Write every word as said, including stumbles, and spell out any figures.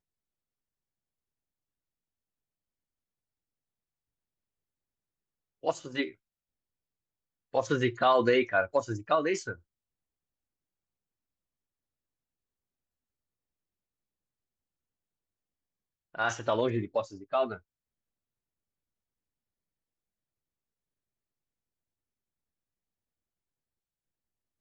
Posso fazer, posso fazer calda aí, cara? Posso fazer calda, é isso? Ah, você tá longe de Poços de Calda?